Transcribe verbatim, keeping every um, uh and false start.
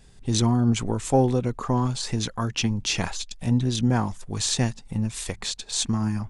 His arms were folded across his arching chest, and his mouth was set in a fixed smile.